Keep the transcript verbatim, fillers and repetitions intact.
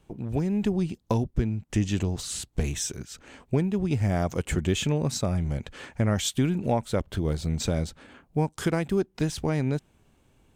When do we open digital spaces? When do we have a traditional assignment and our student walks up to us and says, well, could I do it this way and this?